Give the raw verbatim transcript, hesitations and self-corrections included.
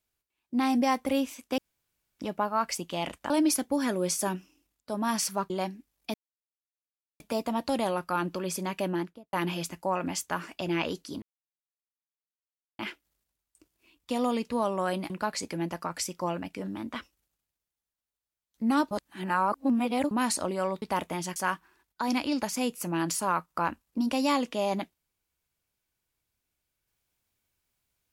Näin Beatrice teki jopa kaksi kertaa. Molemmissa puheluissa Thomas vakuutti, ettei tämä todellakaan tulisi näkemään ketään heistä kolmesta enää ikinä. Kello oli tuolloin kaksikymmentäkaksi kolmekymmentä. Thomas oli ollut tytärtensä aina ilta seitsemään saakka, minkä jälkeen